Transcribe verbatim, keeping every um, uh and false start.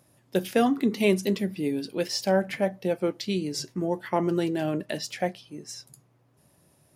The film contains interviews with Star Trek devotees more commonly known as Trekkies.